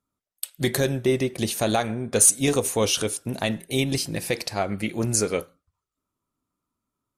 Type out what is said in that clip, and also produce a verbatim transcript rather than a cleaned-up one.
Wir können lediglich verlangen, dass ihre Vorschriften einen ähnlichen Effekt haben wie unsere.